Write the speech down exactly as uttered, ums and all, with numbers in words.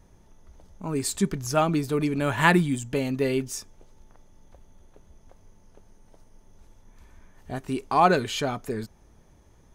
All these stupid zombies don't even know how to use band-aids. At the auto shop, there's